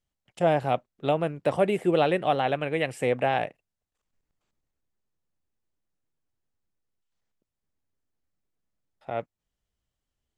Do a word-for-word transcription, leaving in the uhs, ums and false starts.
ใช่ครับแล้วมันแต่ข้อดีคือเวลาเล่นออนไลน์แล้วมันก็ยังเซฟได้ครับ